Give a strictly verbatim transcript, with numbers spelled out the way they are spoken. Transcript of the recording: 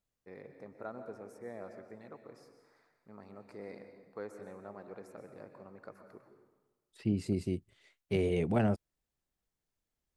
eh, temprano empezaste a hacer dinero, pues me imagino que puedes tener una mayor estabilidad económica a futuro. Sí, sí, sí. Eh, bueno,